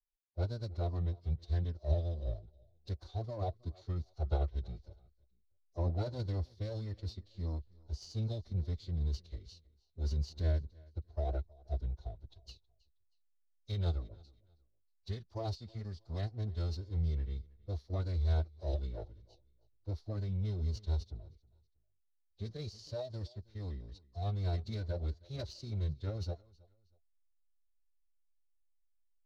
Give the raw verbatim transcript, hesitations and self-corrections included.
whether the government intended all along to cover up the truth about Haditha, or whether their failure to secure a single conviction in this case was instead the product of incompetence. In other words, did prosecutors grant Mendoza immunity before they had all the evidence, before they knew his testimony? Did they sell their superiors on the idea that with P F C Mendoza